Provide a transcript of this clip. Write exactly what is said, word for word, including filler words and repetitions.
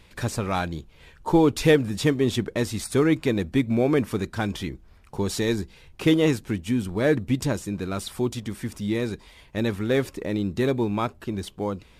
Kasarani. Kho termed the championship as historic and a big moment for the country. Kho says Kenya has produced world beaters in the last forty to fifty years and have left an indelible mark in the sport.